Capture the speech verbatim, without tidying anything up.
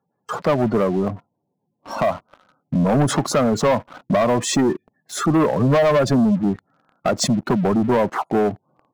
쳐다보더라고요. 하, 너무 속상해서 말없이 술을 얼마나 마셨는지 아침부터 머리도 아프고